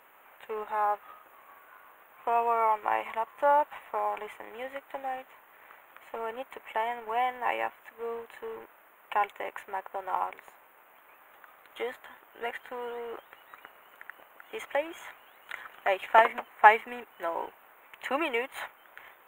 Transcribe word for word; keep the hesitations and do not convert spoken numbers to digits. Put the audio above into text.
to have power on my laptop for listening music tonight. So I need to plan when I have to go to Caltex McDonald's. Just next to this place, like five, five min, no, two minutes